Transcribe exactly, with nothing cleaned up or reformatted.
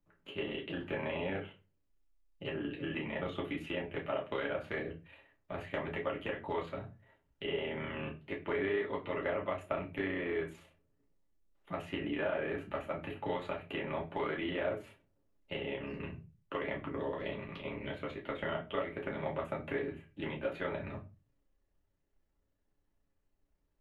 que el tener el, el dinero suficiente para poder hacer básicamente cualquier cosa, em, te puede otorgar bastantes facilidades, bastantes cosas que no podrías, em, por ejemplo, en, en nuestra situación actual, que tenemos bastantes limitaciones, ¿no?